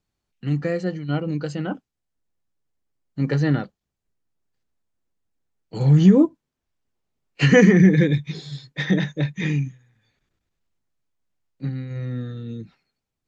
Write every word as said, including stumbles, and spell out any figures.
Nunca desayunar, nunca cenar, nunca cenar. Obvio. Mm,